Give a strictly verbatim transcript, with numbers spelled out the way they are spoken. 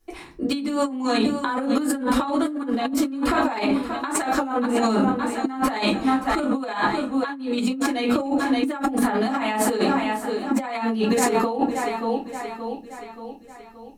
दिदोमै आरो गोजोनथाव मोनदांथिनि थाखाय आसा खालामदोंमोन नाथाय फोरबोआ आंनि मिजिंथिनायखौ जाफुंसारनो हायासै जाय आंनि गोसोखौ